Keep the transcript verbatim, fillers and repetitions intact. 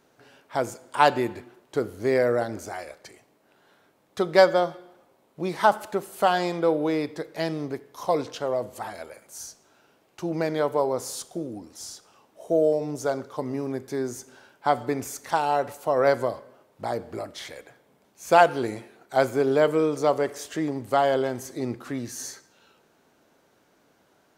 has added to their anxiety. Together, we have to find a way to end the culture of violence. Too many of our schools, homes, and communities have been scarred forever by bloodshed. Sadly, as the levels of extreme violence increase,